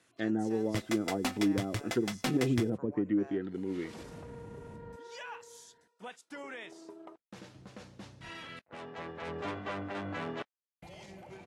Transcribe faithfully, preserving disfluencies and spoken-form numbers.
And now we're watching it like bleed out instead of blowing it up like they do at the end of the movie. Yes! Let's do this!